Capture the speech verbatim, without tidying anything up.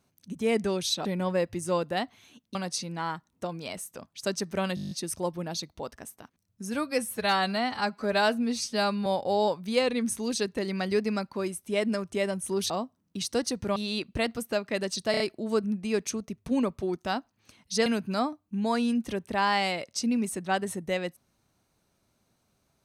gdje je došao do nove epizode i pronaći na tom mjestu, što će pronaći u sklopu našeg podcasta. S druge strane, ako razmišljamo o vjernim slušateljima, ljudima koji iz tjedna u tjedan slušaju i što će pronaći, i pretpostavka je da će taj uvodni dio čuti puno puta, trenutno moj intro traje, čini mi se, dvadeset devet